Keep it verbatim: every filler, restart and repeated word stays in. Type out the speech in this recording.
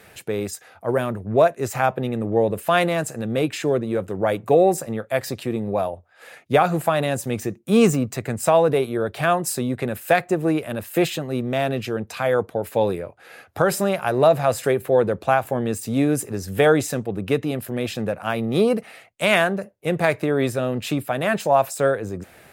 space around what is happening in the world of finance and to make sure that you have the right goals and you're executing well. Yahoo Finance makes it easy to consolidate your accounts so you can effectively and efficiently manage your entire portfolio. Personally, I love how straightforward their platform is to use. It is very simple to get the information that I need, and Impact Theory's own chief financial officer is